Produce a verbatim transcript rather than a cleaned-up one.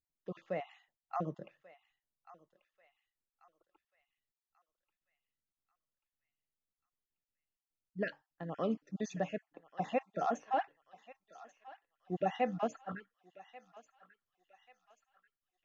تفاح أخضر. لا، أنا قلت مش بحب، بحب أسهر وبحب أصحى بدري.